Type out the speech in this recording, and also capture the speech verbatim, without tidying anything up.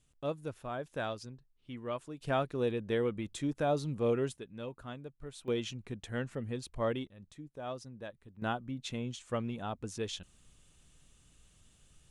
Of the five thousand, he roughly calculated there would be two thousand voters that no kind of persuasion could turn from his party and two thousand that could not be changed from the opposition.